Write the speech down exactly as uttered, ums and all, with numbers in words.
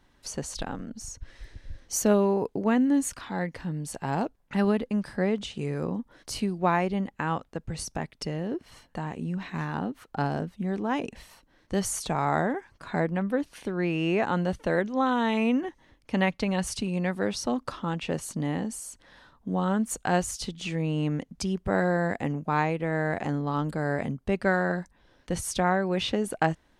systems. So when this card comes up, I would encourage you to widen out the perspective that you have of your life. The Star, card number three on the third line, connecting us to universal consciousness, wants us to dream deeper and wider and longer and bigger. The Star wishes us